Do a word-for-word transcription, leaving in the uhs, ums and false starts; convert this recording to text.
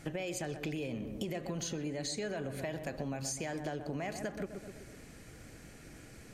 serveis al client i de consolidació de l'oferta comercial del comerç de proximitat.